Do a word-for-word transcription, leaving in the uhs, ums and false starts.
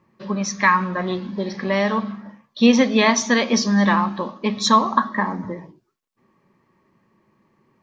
alcuni scandali del clero, chiese di essere esonerato, e ciò accadde.